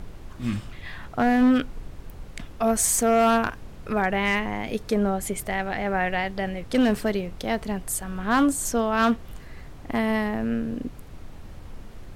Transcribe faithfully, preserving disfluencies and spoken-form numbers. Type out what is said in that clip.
Mm. Um, og så var det ikke nå sist jeg var, jeg var der denne uken, men forrige uke jeg trente sammen med han, så um,